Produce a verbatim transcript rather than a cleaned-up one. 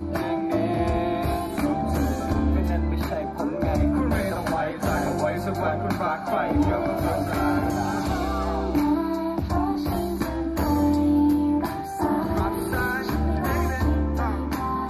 ไม่นั้นไม่ใช่ผมไงคุณไม่ต้องไว้ใจไว้สักวันคุณรักใครเดี๋ยวก็เข้าใจรักษา